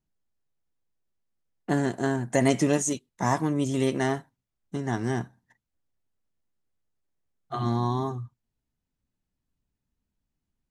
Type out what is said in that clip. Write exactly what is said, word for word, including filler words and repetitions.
เออเออแต่ในจูราสสิกพาร์คมันมีทีเล็กนะในหนังอ่ะอ๋อ